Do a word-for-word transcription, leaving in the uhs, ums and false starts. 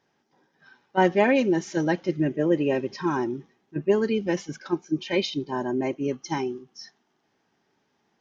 By varying the selected mobility over time, mobility versus concentration data may be obtained.